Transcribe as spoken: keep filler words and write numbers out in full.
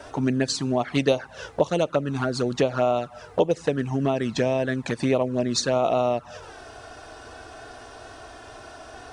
من نفس واحدة وخلق منها زوجها وبث منهما رجالا كثيرا ونساء